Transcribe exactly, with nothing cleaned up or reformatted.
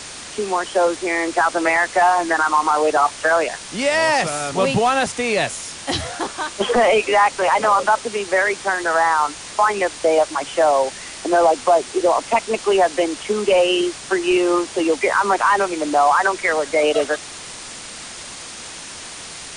two more shows here in South America, and then I'm on my way to Australia. Yes! Awesome. Well, we buenos dias. Exactly. I know I'm about to be very turned around. Flying the day of my show, and they're like, but it'll technically have been two days for you, so you'll get, I'm like, I don't even know. I don't care what day it is.